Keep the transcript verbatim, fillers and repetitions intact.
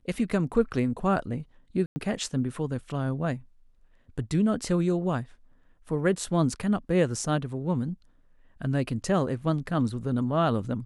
If you come quickly and quietly, you can catch them before they fly away. But do not tell your wife, for red swans cannot bear the sight of a woman, and they can tell if one comes within a mile of them.